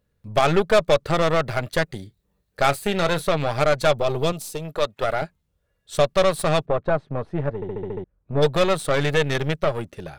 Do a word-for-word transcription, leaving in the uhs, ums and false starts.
ବାଲୁକା ପଥରର ଢାଞ୍ଚାଟି କାଶୀ ନରେଶ ମହାରାଜା ବଲୱନ୍ତ ସିଂଙ୍କ ଦ୍ୱାରା ସତର ଶହ ପଚାଶ ମସିହାରେ ମୋଗଲ ଶୈଳୀରେ ନିର୍ମିତ ହୋଇଥିଲା ।